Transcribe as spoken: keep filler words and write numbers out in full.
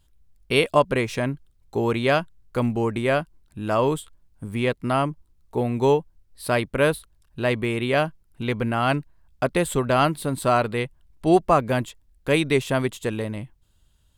ਇਹ operation Korea, Cambodia, Laos, Vietnam, Congo, Cyprus, Liberia, ਲਿਬਨਾਨ ਅਤੇ Sudan ਸੰਸਾਰ ਦੇ ਭੂ ਭਾਗਾਂ 'ਚ ਕਈ ਦੇਸ਼ਾਂ ਵਿੱਚ ਚੱਲੇ ਨੇ।